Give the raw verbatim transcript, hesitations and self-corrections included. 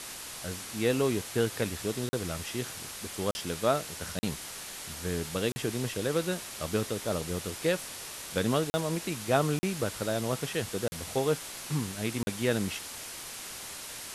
אז יהיה לו יותר קל לחיות עם זה ולהמשיך בצורה שלווה את החיים. וברגע שיודעים לשלב את זה, הרבה יותר קל, הרבה יותר כיף. ואני אומר גם אמיתי, גם לי בהתחלה היה נורא קשה. אתה יודע, בחורף הייתי מגיע למש...